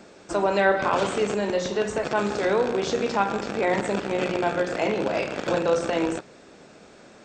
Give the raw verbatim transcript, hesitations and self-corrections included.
So when there are policies and initiatives that come through, we should be talking to parents and community members anyway when those things